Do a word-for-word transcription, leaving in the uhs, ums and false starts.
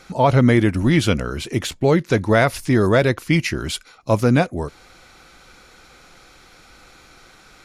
Automated reasoners exploit the graph-theoretic features of the network.